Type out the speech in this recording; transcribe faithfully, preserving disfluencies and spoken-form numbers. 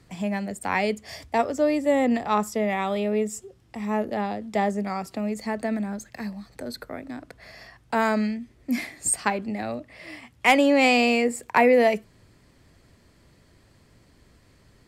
hang on the sides. That was always in Austin and Allie always had, uh, Des and Austin always had them, and I was like, I want those growing up. Um, side note. Anyways, I really like